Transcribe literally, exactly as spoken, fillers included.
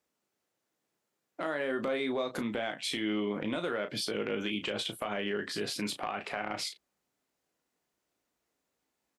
All right, everybody, welcome back to another episode of the Justify Your Existence podcast.